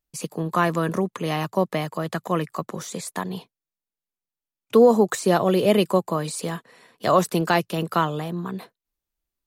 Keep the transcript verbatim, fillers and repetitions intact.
kun kaivoin ruplia ja kopeekoita kolikkopussistani. Tuohuksia oli eri kokoisia ja ostin kaikkein kalleimman.